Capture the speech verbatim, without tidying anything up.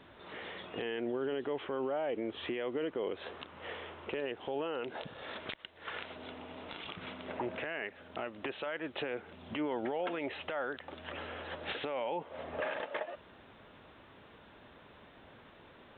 and we're going to go for a ride and see how good it goes. Okay, hold on. Okay, I've decided to do a rolling start, so